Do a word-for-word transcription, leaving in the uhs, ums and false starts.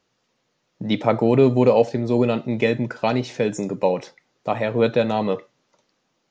Die Pagode wurde auf dem sogenannten Gelben Kranichfelsen gebaut, daher rührt der Name.